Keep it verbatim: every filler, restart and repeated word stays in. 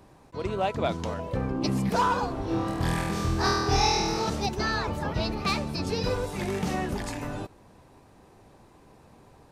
What do you like about corn? It's cold! A little bit not, it has to choose.